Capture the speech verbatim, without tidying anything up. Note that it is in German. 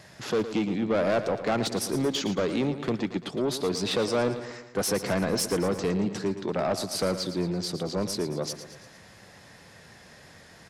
Feld gegenüber, er hat auch gar nicht das Image und bei ihm könnt ihr getrost euch sicher sein, dass er keiner ist, der Leute erniedrigt oder asozial zu denen ist oder sonst irgendwas.